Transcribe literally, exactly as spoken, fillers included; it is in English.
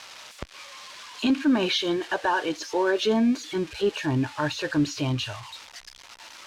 Information about its origins and patron are circumstantial.